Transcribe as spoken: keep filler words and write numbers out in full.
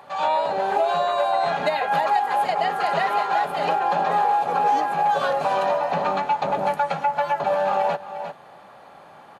There, that's it, that's it, that's it, that's it.